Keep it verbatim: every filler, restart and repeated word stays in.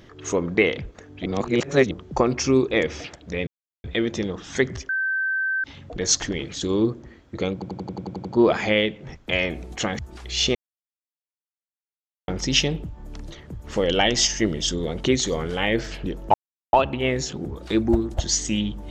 from there. You know, okay, let's say Control F, then everything will affect the screen. So you can go ahead and transition transition for a live streaming. So in case you're on live, the audience will be able to see